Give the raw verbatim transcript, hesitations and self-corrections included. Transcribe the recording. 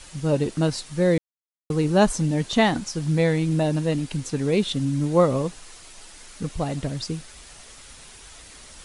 but it must very really lessen their chance of marrying men of any consideration in the world," replied Darcy.